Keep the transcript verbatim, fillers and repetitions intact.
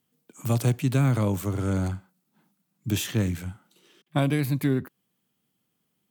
Wat heb je daarover uh, beschreven? Nou, er is natuurlijk